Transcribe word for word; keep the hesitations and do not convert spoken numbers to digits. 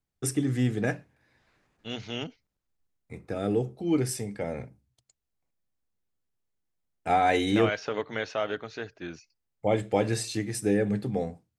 que ele vive, né? Uhum. Então é loucura, assim, cara. Aí Não, eu essa eu vou começar a ver com certeza. pode, pode assistir que esse daí é muito bom.